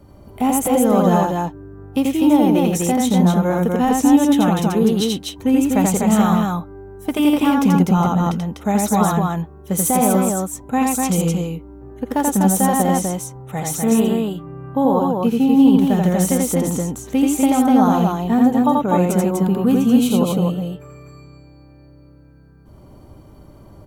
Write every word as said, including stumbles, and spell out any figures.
Estee Lauder. If you know the extension number of the person you are trying to reach, please press it now. For the accounting department, press one. For sales, press two. For customer service, press three. Or, if you need further assistance, please stay on the line and an operator will be with you shortly.